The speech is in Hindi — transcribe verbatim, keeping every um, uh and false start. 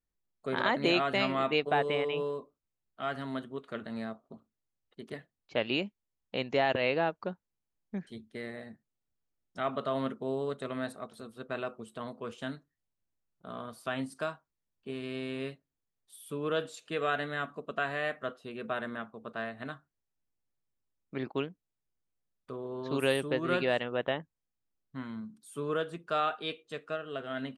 कोई बात हाँ नहीं, आज देखते हम हैं दे आपको पाते हैं नहीं। आज हम मजबूत कर देंगे आपको। ठीक है। चलिए, इंतजार रहेगा आपका। ठीक है। आप बताओ मेरे को, चलो मैं आपसे सबसे पहला पूछता हूँ क्वेश्चन साइंस का, कि सूरज के बारे में आपको पता है, पृथ्वी के बारे में आपको पता है है ना? बिल्कुल। तो सूरज और पृथ्वी के सूरज, बारे में बताएं। हम्म सूरज का एक चक्कर लगाने